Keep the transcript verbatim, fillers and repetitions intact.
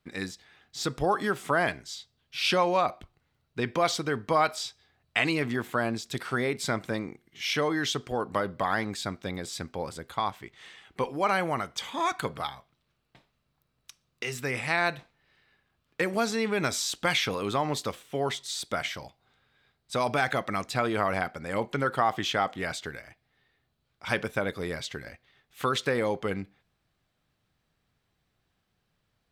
is support your friends. Show up. They busted their butts, any of your friends, to create something. Show your support by buying something as simple as a coffee. But what I want to talk about is they had, it wasn't even a special. It was almost a forced special. So I'll back up and I'll tell you how it happened. They opened their coffee shop yesterday. Hypothetically yesterday. First day open.